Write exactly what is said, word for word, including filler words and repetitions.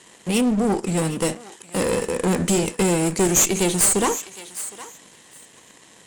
bu yönde bir görüş ileri sürer.